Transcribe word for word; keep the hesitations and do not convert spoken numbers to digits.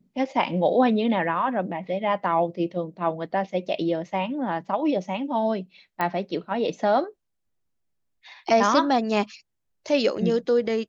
khách sạn ngủ hay như thế nào đó, rồi bạn sẽ ra tàu thì thường tàu người ta sẽ chạy giờ sáng là sáu giờ sáng thôi, bà phải chịu khó dậy sớm. Ê, xin đó. bà nha, thí dụ Ừ. như tôi đi